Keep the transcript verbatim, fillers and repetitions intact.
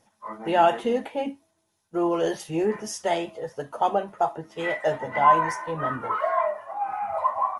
The Artukid rulers viewed the state as the common property of the dynasty members.